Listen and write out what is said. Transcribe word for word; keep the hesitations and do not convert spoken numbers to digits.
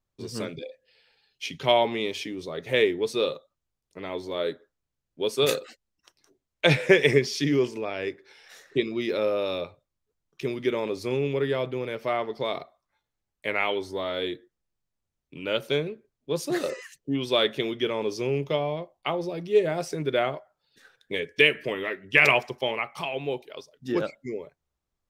It was mm-hmm. a Sunday. She called me and she was like, hey, what's up? And I was like, what's up? And she was like, can we uh can we get on a Zoom? What are y'all doing at five o'clock? And I was like, nothing. What's up? He was like, can we get on a Zoom call? I was like, yeah, I send it out. And at that point, I got off the phone. I called Moki. I was like, what yeah. you doing?